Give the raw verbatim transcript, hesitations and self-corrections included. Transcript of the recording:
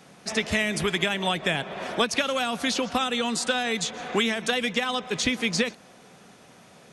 Hands with a game like that. Let's go to our official party on stage. We have David Gallop, the Chief Executive.